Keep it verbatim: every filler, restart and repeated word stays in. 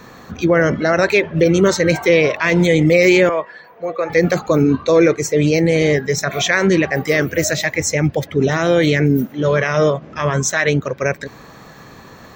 Y bueno, la verdad que venimos en este año y medio muy contentos con todo lo que se viene desarrollando y la cantidad de empresas ya que se han postulado y han logrado avanzar e incorporar tecnología.